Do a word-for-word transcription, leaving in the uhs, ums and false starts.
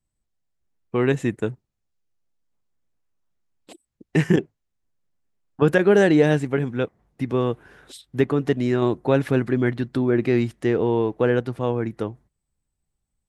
Pobrecito. ¿Vos te acordarías así, por ejemplo, tipo de contenido, cuál fue el primer youtuber que viste o cuál era tu favorito?